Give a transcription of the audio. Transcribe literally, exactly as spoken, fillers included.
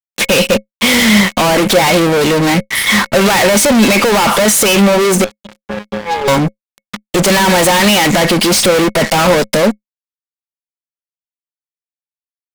और क्या ही बोलूं मैं। और वैसे मेरे को वापस सेम मूवीज इतना मजा नहीं आता क्योंकि स्टोरी पता हो तो